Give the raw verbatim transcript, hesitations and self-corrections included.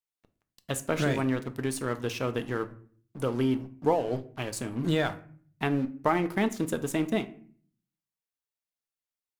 especially right. when you're the producer of the show that you're the lead role, I assume. Yeah. And Bryan Cranston said the same thing.